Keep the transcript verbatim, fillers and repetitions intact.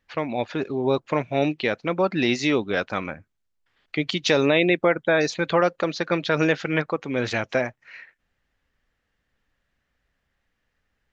From office work from home किया था ना, बहुत लेजी हो गया था मैं। क्योंकि चलना ही नहीं पड़ता है इसमें, थोड़ा कम से कम चलने फिरने को तो मिल जाता है।